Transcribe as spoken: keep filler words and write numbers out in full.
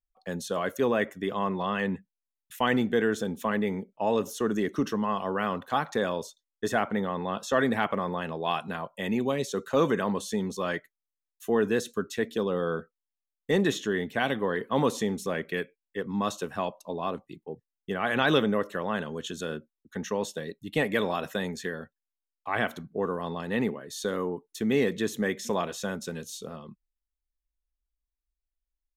And so I feel like the online finding bitters and finding all of sort of the accoutrement around cocktails is happening online, starting to happen online a lot now anyway. So COVID almost seems like for this particular industry and category, almost seems like it it must have helped a lot of people. You know, and I live in North Carolina, which is a control state. You can't get a lot of things here. I have to order online anyway. So to me, it just makes a lot of sense. And it's, um,